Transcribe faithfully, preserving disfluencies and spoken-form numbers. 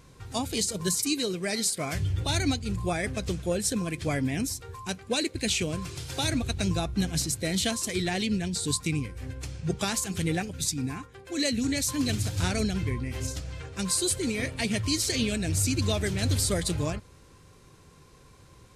Office of the Civil Registrar para mag-inquire patungkol sa mga requirements at kwalifikasyon para makatanggap ng asistensya sa ilalim ng Sustenir. Bukas ang kanilang opisina mula Lunes hanggang sa araw ng Biyernes. Ang Sustenir ay hatid sa inyo ng City Government of Sorsogon